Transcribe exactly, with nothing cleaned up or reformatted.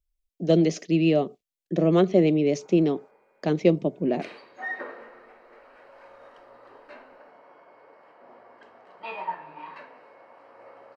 donde escribió Romance de mi destino, canción popular.